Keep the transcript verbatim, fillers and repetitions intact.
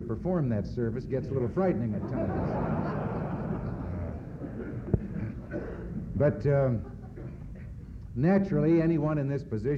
perform that service gets a little frightening at times. But um, naturally, anyone in this position